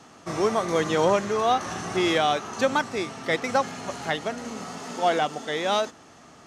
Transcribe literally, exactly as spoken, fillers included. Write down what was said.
Với mọi người nhiều hơn nữa thì uh, trước mắt thì cái TikTok Khánh vẫn gọi là một cái uh,